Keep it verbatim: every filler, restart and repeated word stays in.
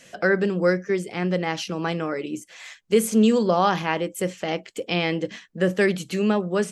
urban workers and the national minorities. This new law had its effect, and the Third Duma was